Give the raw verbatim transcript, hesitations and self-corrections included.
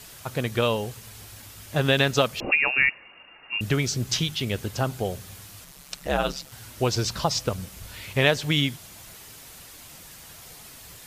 not gonna go, and then ends up doing some teaching at the temple, as was his custom. And as we